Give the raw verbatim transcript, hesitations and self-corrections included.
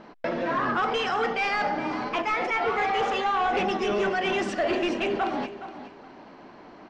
Okay, Otep! Advance happy birthday sa'yo! Ginigigyo mo rin yung sarili mo.